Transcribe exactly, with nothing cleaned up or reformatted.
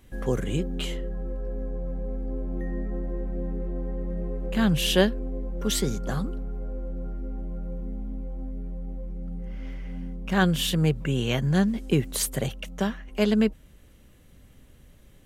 på rygg. Kanske på sidan. Kanske med benen utsträckta eller med